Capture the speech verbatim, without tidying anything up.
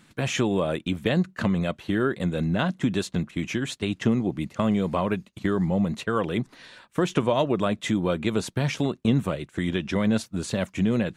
special uh, event coming up here in the not-too-distant future. Stay tuned. We'll be telling you about it here momentarily. First of all, would like to uh, give a special invite for you to join us this afternoon at